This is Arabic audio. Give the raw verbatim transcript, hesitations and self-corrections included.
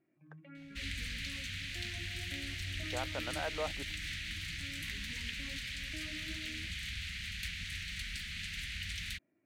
انت عارفه ان انا قاعد لوحدي؟